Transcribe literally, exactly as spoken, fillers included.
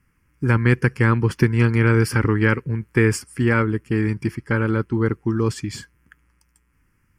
La meta que ambos tenían era desarrollar un test fiable que identificara la tuberculosis.